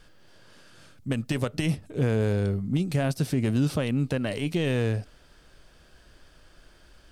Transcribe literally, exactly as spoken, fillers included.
Men det var det, øh, min kæreste fik at vide fra inden. Den er ikke...